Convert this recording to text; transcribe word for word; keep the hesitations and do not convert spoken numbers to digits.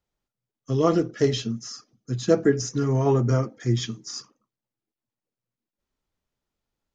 A lot of patience, but shepherds know all about patience.